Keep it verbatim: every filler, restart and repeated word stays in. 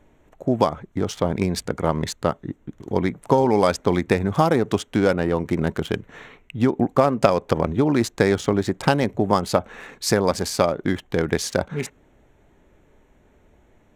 kuva jossain Instagramista. Oli, koululaiset oli tehnyt harjoitustyönä jonkinnäköisen ju, kantaottavan julisteen, jossa oli sitten hänen kuvansa sellaisessa yhteydessä. Mist?